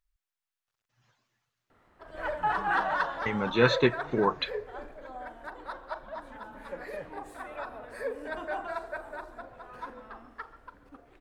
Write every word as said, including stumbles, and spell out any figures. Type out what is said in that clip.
A majestic fort.